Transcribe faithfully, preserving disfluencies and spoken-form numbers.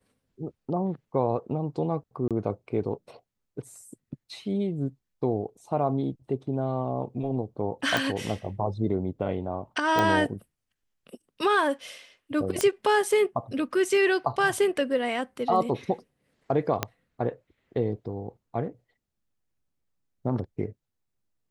ななんか、なんとなくだけど、スチーズとサラミ的なものと、あとなんかバジルみたいなもあのー、まあ、みたいな。ろくじゅっパーセント、あと、あ、ろくじゅうろくパーセントぐらい合ってるね。ああと、と、あれか。あれ、えっと、あれなんだっけ。